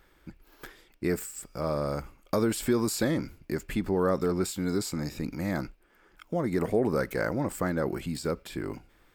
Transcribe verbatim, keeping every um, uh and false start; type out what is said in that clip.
if uh, others feel the same, if people are out there listening to this and they think, man, I want to get a hold of that guy. I want to find out what he's up to.